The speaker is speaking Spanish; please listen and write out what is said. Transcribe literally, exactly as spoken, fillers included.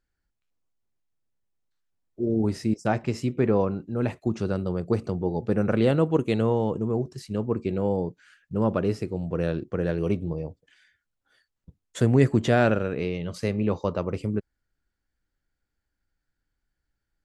Uy, sí, sabes que sí, pero n- no la escucho tanto, me cuesta un poco. Pero en realidad no porque no, no me guste, sino porque no, no me aparece como por el, por el algoritmo, digamos. Soy muy de escuchar, eh, no sé, Milo J, por ejemplo.